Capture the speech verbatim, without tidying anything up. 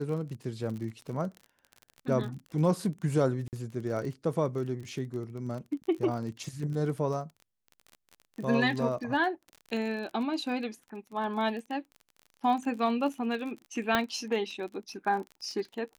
sezonu bitireceğim büyük ihtimal. Hı Ya hı. bu nasıl güzel bir dizidir ya. İlk defa böyle bir şey gördüm ben. Yani çizimleri falan. Çizimleri çok Vallahi güzel Ee, ama şöyle bir sıkıntı var maalesef. Son sezonda sanırım çizen kişi değişiyordu, çizen şirket.